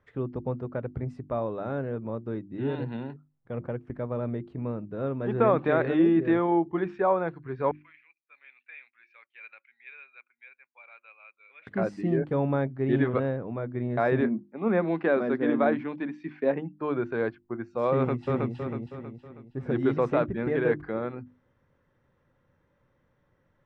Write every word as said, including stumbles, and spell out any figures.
Acho que lutou contra o cara principal lá, né? Mó doideira. Uhum. Que era um cara que ficava lá meio que mandando, mas eu Então, lembro que tem a- ele era e tem doideira. o policial, né? Que o policial foi junto também, não tem? Um policial que era da primeira, da primeira temporada lá da Acho que sim, cadeia. que é um Ele magrinho, vai. né? Um magrinho Aí ele. assim, Eu não lembro como que era, só mais que ele vai velhinho. junto, ele se ferra em todas, tá ligado? Tipo, ele só. Sim, sim, sim, sim. Isso E o aí ele pessoal sempre sabendo que ele é tenta. cano.